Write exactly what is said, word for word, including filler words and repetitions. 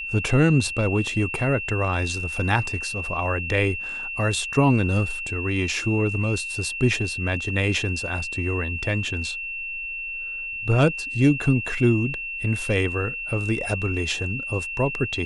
The terms by which you characterize the fanatics of our day are strong enough to reassure the most suspicious imaginations as to your intentions. But you conclude in favor of the abolition of property.